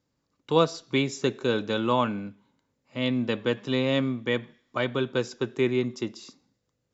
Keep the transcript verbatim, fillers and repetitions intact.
Tuas Bay Circle, the Lawn, and the Bethlehem Bible Presbyterian Church.